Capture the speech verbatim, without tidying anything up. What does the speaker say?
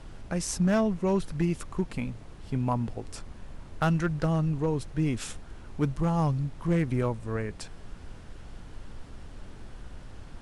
"I smell roast beef cooking," he mumbled. "Underdone roast beef, with brown gravy over it."